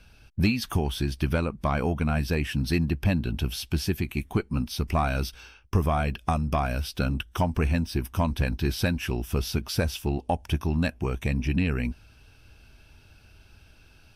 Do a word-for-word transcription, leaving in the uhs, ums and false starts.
These courses, developed by organizations independent of specific equipment suppliers, provide unbiased and comprehensive content essential for successful optical network engineering.